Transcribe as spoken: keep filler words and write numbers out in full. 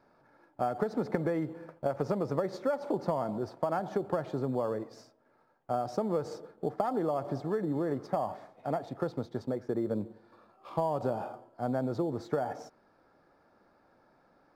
Uh, Christmas can be, uh, for some of us, a very stressful time. There's financial pressures and worries. Uh, some of us, well, family life is really, really tough. And actually Christmas just makes it even harder. And then there's all the stress.